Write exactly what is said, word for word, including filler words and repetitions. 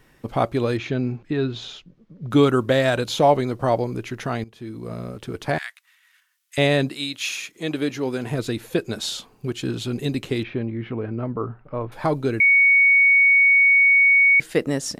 the population is good or bad at solving the problem that you're trying to uh, to attack. And each individual then has a fitness, which is an indication, usually a number, of how good it is. Fitness